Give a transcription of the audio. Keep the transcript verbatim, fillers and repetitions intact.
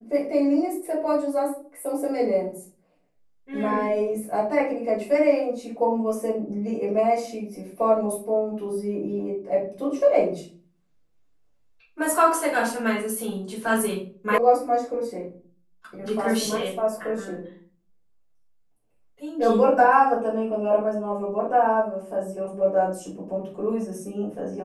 Tem, tem linhas que você pode usar que são semelhantes, Hum, mas a técnica é diferente, como você li- mexe, se forma os pontos e, e é tudo diferente. mas qual que você gosta mais, assim, de fazer? Mais Eu gosto mais de crochê. Eu de faço mais crochê? fácil Ah, crochê. Eu entendi. bordava também, quando eu era mais nova, eu bordava, fazia uns bordados tipo ponto cruz, assim, fazia